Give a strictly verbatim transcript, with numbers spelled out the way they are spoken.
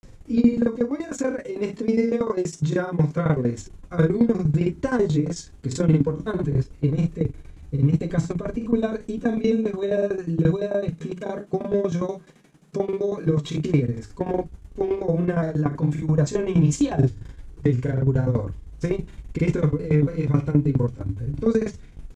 Y lo que voy a hacer en este video es ya mostrarles algunos detalles que son importantes en este, en este caso en particular, y también les voy a, les voy a explicar cómo yo pongo los chicleres, cómo pongo una, la configuración inicial del carburador, ¿sí? Que esto es, es bastante importante. Entonces,